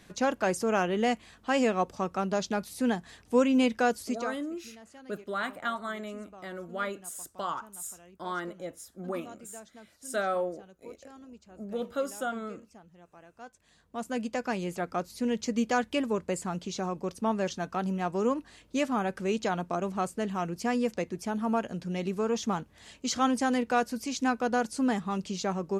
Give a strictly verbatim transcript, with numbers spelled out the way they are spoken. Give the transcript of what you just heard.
Չարկ այսօր արել է հայ հեղափոխական դաշնակցությունը, որի ներկայացուցիչ with black outlining and white spots on its wings. So we'll post some Մասնագիտական եզրակացությունը չդիտարկել որպես հանքի շահագործման վերջնական հիմնավորում եւ հանրաքվեի ճանապարհով հասնել հանրության եւ պետության համար ընդունելի որոշման։ Իշխանության ներկայացուցիչն ակադարձում է հանքի շահագործումը